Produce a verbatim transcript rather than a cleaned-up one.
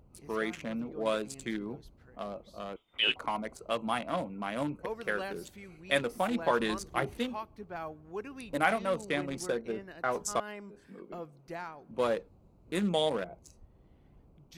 inspiration was to uh, uh, create comics of my own, my own Over characters. The last few weeks, and the funny the part is, I think, about what do we and I don't know if Stan Lee said this outside of this movie, of doubt. But in Mallrats,